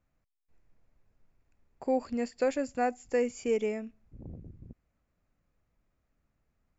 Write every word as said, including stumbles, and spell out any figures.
кухня сто шестнадцатая серия